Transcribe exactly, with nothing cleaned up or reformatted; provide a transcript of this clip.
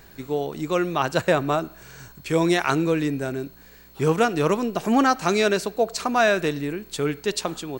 이거 이걸 맞아야만 병에 안 걸린다는 여러분, 여러분 너무나 당연해서 꼭 참아야 될 일을 절대 참지 못합니다.